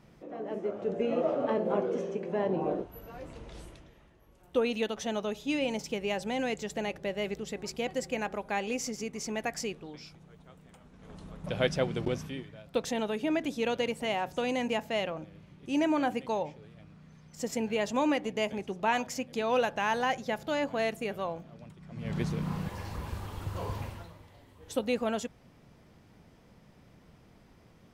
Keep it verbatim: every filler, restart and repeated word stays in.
Το ίδιο το ξενοδοχείο είναι σχεδιασμένο έτσι ώστε να εκπαιδεύει τους επισκέπτες και να προκαλεί συζήτηση μεταξύ τους. Το ξενοδοχείο με τη χειρότερη θέα, αυτό είναι ενδιαφέρον. Είναι μοναδικό. Σε συνδυασμό με την τέχνη του Banksy και όλα τα άλλα, γι' αυτό έχω έρθει εδώ. Στον τοίχο ενός